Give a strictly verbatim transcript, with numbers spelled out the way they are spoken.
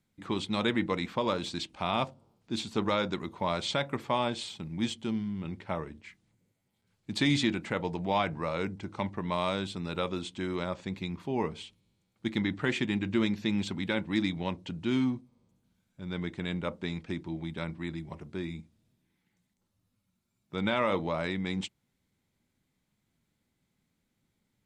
Because not everybody follows this path, this is the road that requires sacrifice and wisdom and courage. It's easier to travel the wide road, to compromise and let others do our thinking for us. We can be pressured into doing things that we don't really want to do, and then we can end up being people we don't really want to be. The narrow way means